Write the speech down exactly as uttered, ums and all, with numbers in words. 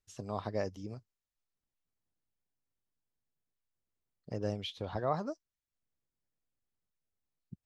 بس ان هو حاجة قديمة. ايه ده، هي مش تبقى حاجة واحدة؟